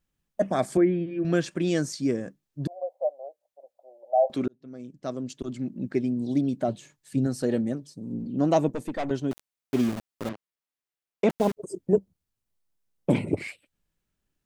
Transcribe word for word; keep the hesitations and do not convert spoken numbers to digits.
Epá, foi uma experiência de uma só noite, porque na altura também estávamos todos um um bocadinho limitados financeiramente, não dava para ficar das noites que queríamos. Epá, mas